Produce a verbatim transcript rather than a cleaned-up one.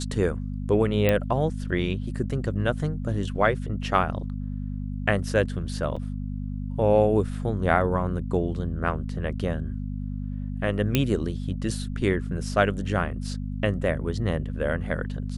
too, but when he had all three, he could think of nothing but his wife and child, and said to himself, "Oh, if only I were on the Golden Mountain again." And immediately he disappeared from the sight of the giants, and there was an end of their inheritance.